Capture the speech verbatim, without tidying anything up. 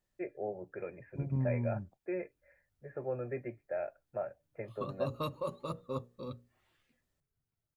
で、大袋にする機会があって、で、そこの出てきた、まあ、店頭になって